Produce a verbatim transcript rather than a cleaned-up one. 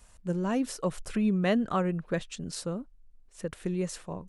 "The lives of three men are in question, sir," said Phileas Fogg.